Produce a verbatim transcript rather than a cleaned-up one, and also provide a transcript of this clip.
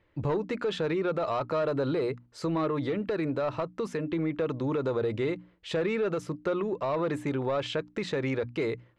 ಭೌತಿಕ ಶರೀರದ ಆಕಾರದಲ್ಲೇ ಸುಮಾರು ಎಂಟರಿಂದ ಹತ್ತು ಸೆಂಟಿಮೀಟರ್ ದೂರದವರೆಗೆ ಶರೀರದ ಸುತ್ತಲೂ ಆವರಿಸಿರುವ ಶಕ್ತಿ ಶರೀರಕ್ಕೆ